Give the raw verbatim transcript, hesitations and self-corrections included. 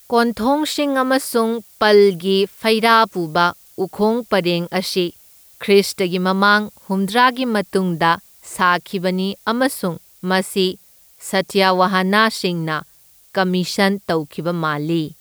ꯀꯣꯟꯊꯣꯡꯁꯤꯡ ꯑꯃꯁꯨꯡ ꯄꯜꯒꯤ ꯐꯩꯔꯥ ꯄꯨꯕ ꯎꯈꯣꯡ ꯄꯔꯦꯡ ꯑꯁꯤ ꯈ꯭ꯔꯤꯁꯇꯒꯤ ꯃꯃꯥꯡ ꯍꯨꯝꯗ꯭ꯔꯥꯒꯤ ꯃꯇꯨꯡꯗ ꯁꯥꯈꯤꯕꯅꯤ ꯑꯃꯁꯨꯡ ꯃꯁꯤ ꯁꯇꯋꯥꯍꯥꯅꯥꯁꯤꯡꯅ ꯀꯝꯃꯤꯁꯟ ꯇꯧꯈꯤꯕ ꯃꯥꯜꯂꯤ꯫